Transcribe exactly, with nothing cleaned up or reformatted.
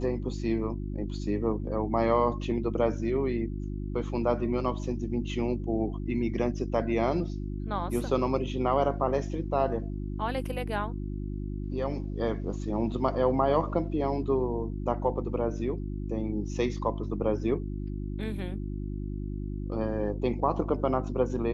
é impossível, é impossível. É o maior time do Brasil e foi fundado em mil novecentos e vinte e um por imigrantes italianos. Nossa. E o seu nome original era Palestra Itália. Olha que legal. E é, um, é, assim, é, um dos, é o maior campeão do, da Copa do Brasil. Tem seis Copas do Brasil. Uhum. É, tem quatro campeonatos brasileiros.